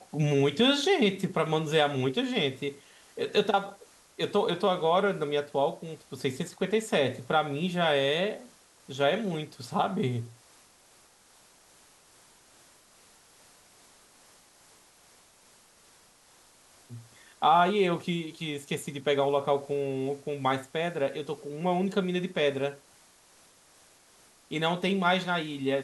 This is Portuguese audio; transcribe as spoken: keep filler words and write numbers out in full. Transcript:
Muita gente, pra manusear muita gente. Eu, eu tava. Eu tô, eu tô agora, na minha atual, com tipo seiscentos e cinquenta e sete. Pra mim já é. Já é muito, sabe? Aí eu que, que esqueci de pegar um local com, com mais pedra, eu tô com uma única mina de pedra. E não tem mais na ilha.